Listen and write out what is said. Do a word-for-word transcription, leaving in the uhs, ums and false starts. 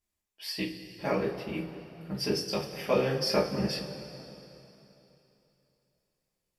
municipality consists of the following sub-municipalities.